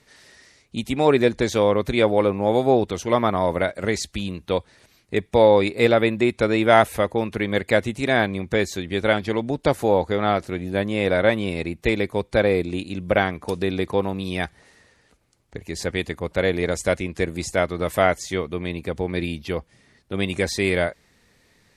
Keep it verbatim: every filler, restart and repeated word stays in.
I timori del Tesoro, Tria vuole un nuovo voto, sulla manovra respinto. E poi è la vendetta dei Vaffa contro i mercati tiranni, un pezzo di Pietrangelo Buttafuoco e un altro di Daniela Ranieri, Tele Cottarelli, il branco dell'economia. Perché sapete, Cottarelli era stato intervistato da Fazio domenica pomeriggio, domenica sera.